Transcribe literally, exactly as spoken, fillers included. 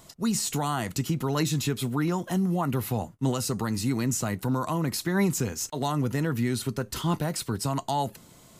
We strive to keep relationships real and wonderful. Melissa brings you insight from her own experiences, along with interviews with the top experts on all